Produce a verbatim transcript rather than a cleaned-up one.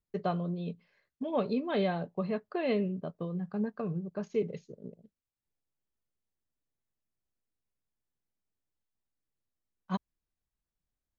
てたのに、もう今やごひゃくえんだとなかなか難しいですよね。あ、